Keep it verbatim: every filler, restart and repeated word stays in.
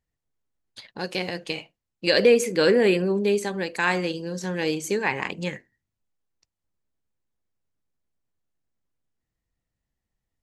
Ok, ok, gửi đi, gửi liền luôn đi, xong rồi coi liền luôn, xong rồi xíu lại lại nha.